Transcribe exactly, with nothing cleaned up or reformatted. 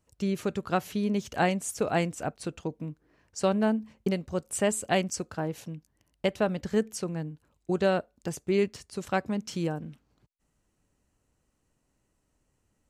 die Fotografie nicht eins zu eins abzudrucken, sondern in den Prozess einzugreifen, etwa mit Ritzungen oder das Bild zu fragmentieren.